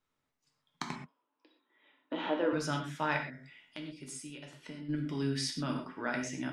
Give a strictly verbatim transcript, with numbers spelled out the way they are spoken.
The heather was on fire, and you could see a thin blue smoke rising up.